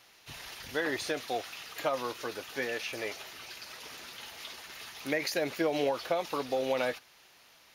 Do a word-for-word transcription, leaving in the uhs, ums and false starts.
very simple cover for the fish, and it makes them feel more comfortable when I